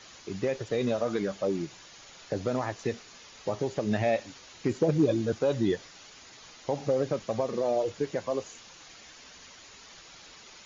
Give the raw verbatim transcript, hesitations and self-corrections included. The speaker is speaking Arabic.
الدقيقه تسعين يا راجل يا طيب، كسبان واحد صفر وهتوصل نهائي في ثانيه الا ثانيه. هوب يا باشا، انت بره افريقيا خالص.